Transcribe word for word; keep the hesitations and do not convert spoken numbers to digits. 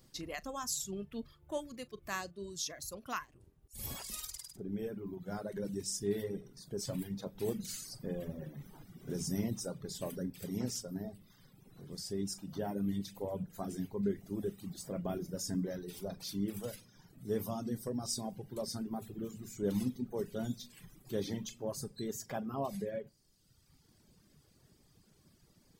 Direto ao assunto com o deputado Gerson Claro. Em primeiro lugar, agradecer especialmente a todos é, presentes, ao pessoal da imprensa, né? Vocês que diariamente co- fazem cobertura aqui dos trabalhos da Assembleia Legislativa, levando a informação à população de Mato Grosso do Sul. É muito importante que a gente possa ter esse canal aberto.